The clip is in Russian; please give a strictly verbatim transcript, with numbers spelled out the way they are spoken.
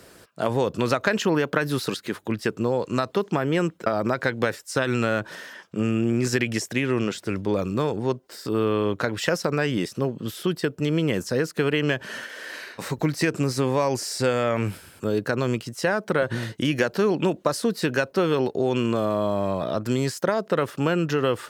Вот. Но заканчивал я продюсерский факультет, но на тот момент она как бы официально не зарегистрирована, что ли, была. Но вот как бы сейчас она есть. Но суть это не меняет. В советское время факультет назывался экономики театра, mm. и готовил, ну, по сути, готовил он администраторов, менеджеров